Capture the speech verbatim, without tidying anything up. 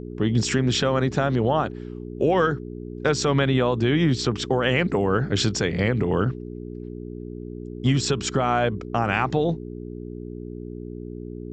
where you can stream the show anytime you want. Or, as so many y'all do, you subs- or and or, I should say and or, you subscribe on Apple,